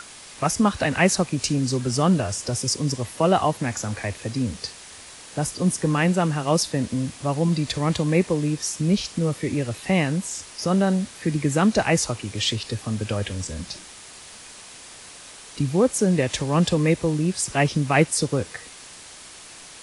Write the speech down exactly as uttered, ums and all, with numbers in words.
Was macht ein Eishockeyteam so besonders, dass es unsere volle Aufmerksamkeit verdient? Lasst uns gemeinsam herausfinden, warum die Toronto Maple Leafs nicht nur für ihre Fans, sondern für die gesamte Eishockey-Geschichte von Bedeutung sind. Die Wurzeln der Toronto Maple Leafs reichen weit zurück.